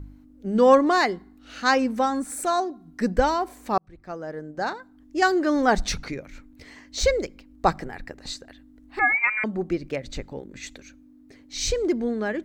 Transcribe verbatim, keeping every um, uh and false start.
normal hayvansal gıda fabrikalarında yangınlar çıkıyor. Şimdi bakın arkadaşlar, bu bir gerçek olmuştur. Şimdi bunları